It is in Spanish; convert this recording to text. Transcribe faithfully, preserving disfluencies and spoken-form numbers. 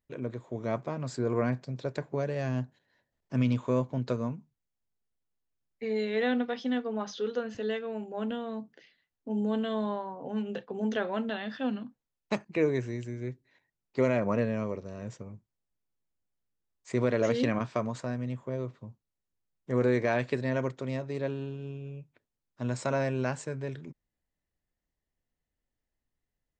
Lo lo que jugaba, no sé si alguna vez tú entraste a jugar a, a minijuegos punto com. Eh, era una página como azul donde salía como un mono, un mono, un, como un dragón naranja, ¿o no? Creo que sí, sí, sí. Qué buena memoria, no me acordaba de eso. Sí, pues era la página Sí, más famosa de minijuegos, pues. Yo recuerdo que cada vez que tenía la oportunidad de ir al, a la sala de enlaces del